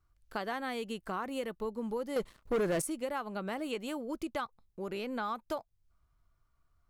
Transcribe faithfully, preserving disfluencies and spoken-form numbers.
கதாநாயகி கார் ஏற போகும்போது ஒரு ரசிகர் அவங்க மேல எதையோ ஊத்திட்டான், ஒரே நாத்தம்.